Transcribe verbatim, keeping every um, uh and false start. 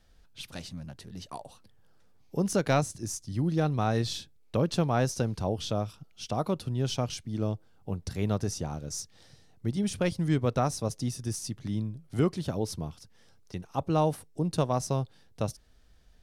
sprechen wir natürlich auch. Unser Gast ist Julian Maisch, deutscher Meister im Tauchschach, starker Turnierschachspieler und Trainer des Jahres. Mit ihm sprechen wir über das, was diese Disziplin wirklich ausmacht. Den Ablauf unter Wasser, das